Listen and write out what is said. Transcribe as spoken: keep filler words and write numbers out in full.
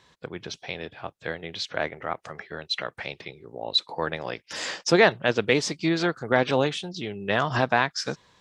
that we just painted out there, and you just drag and drop from here and start painting your walls accordingly. So again, as a basic user, congratulations, you now have access